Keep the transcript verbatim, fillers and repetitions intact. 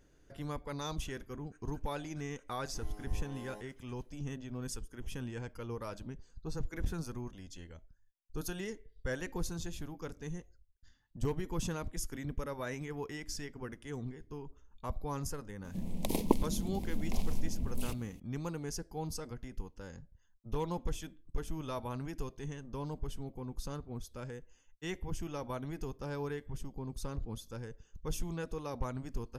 कि मैं आपका नाम शेयर करूं, रूपाली ने आज सब्सक्रिप्शन लिया, एक लौती हैं जिन्होंने सब्सक्रिप्शन लिया है कल और आज में, तो सब्सक्रिप्शन ज़रूर लीजिएगा। तो चलिए पहले क्वेश्चन से शुरू करते हैं। जो भी क्वेश्चन आपकी स्क्रीन पर अब आएंगे वो एक से एक बढ़ के होंगे, तो आपको आंसर देना है। पशुओं के बीच प्रतिस्पर्धा में निम्न में से कौन सा घटित होता है? दोनों पशु पशु लाभान्वित होते हैं, दोनों पशुओं को नुकसान पहुंचता है, एक पशु लाभान्वित होता है और एक पशु को नुकसान पहुंचता है, पशु न तो लाभान्वित होता